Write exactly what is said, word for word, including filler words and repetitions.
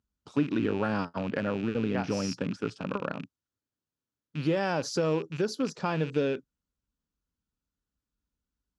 completely around and are really yes. enjoying things this time around. Yeah, so this was kind of the